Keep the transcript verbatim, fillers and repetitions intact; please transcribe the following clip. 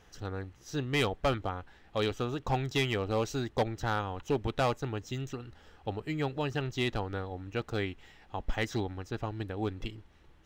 可能是没有办法哦，有时候是空间，有时候是公差哦，做不到这么精准。我们运用万向接头呢，我们就可以哦排除我们这方面的问题。